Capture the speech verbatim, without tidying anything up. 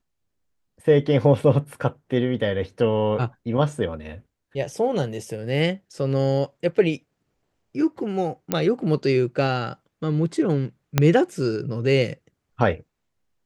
政見放送を使ってるみたいな人あ、いますよね。いや、そうなんですよね。その、やっぱり、よくも、まあ、よくもというか、まあ、もちろん目立つので、はい。